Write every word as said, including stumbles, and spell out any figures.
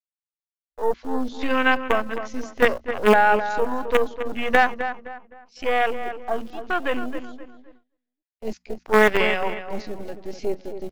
O funciona cuando existe la absoluta oscuridad. Si hay algo de luz, es que puede ocasionar cierto tipo